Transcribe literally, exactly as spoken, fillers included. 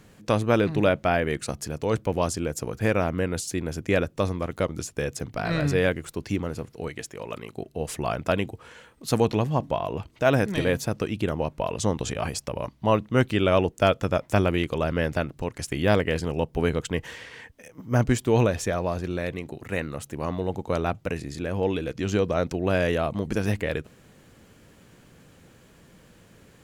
Taas välillä mm. tulee päiviä, kun sä oot silleen, että oispa vaan silleen, että sä voit herää mennä sinne, sä tiedät tasan tarkkaan, mitä sä teet sen päivän. Mm. Ja sen jälkeen, kun sä tulet himaan, niin sä voit oikeasti olla niinku offline. Tai niinku, sä voit olla vapaalla. Tällä hetkellä, niin. että sä et ole ikinä vapaalla. Se on tosi ahdistavaa. Mä oon nyt mökillä ollut tä- tätä, tällä viikolla ja menen tämän podcastin jälkeen sinne loppuviikoksi, niin mä en pysty olemaan siellä vaan silleen niinku rennosti, vaan mulla on koko ajan läppärisiä silleen hollille, että jos jotain tulee ja mun pitäisi ehkä editoida.